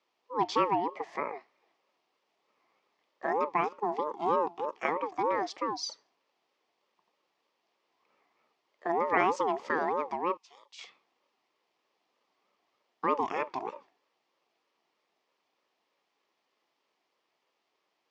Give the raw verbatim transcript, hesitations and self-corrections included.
Whichever you prefer. On the breath moving in and out of the nostrils. On the rising and falling of the rib cage. Or the abdomen.